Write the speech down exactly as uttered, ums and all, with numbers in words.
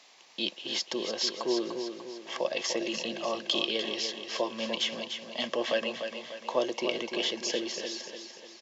It is to a school for excelling in all key areas for management and providing quality education services.